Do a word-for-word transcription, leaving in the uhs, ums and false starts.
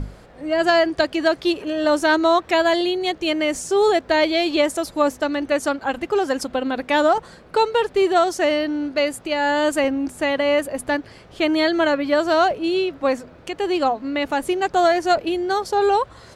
Ya saben, Tokidoki, los amo. Cada línea tiene su detalle y estos justamente son artículos del supermercado convertidos en bestias, en seres. Están genial, maravilloso y pues, ¿qué te digo? Me fascina todo eso y no solo